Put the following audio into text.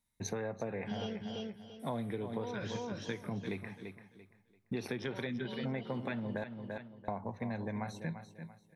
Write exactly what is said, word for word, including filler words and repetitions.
Eso de a pareja o en grupos se, se complica. Yo estoy sufriendo con mi compañera trabajo final de máster